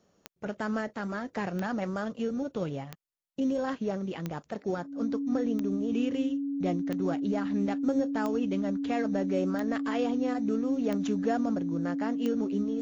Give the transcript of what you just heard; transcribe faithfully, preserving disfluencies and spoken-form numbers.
Pertama-tama karena memang ilmu Toya inilah yang dianggap terkuat untuk melindungi diri, dan kedua ia hendak mengetahui dengan cara bagaimana ayahnya dulu yang juga mempergunakan ilmu ini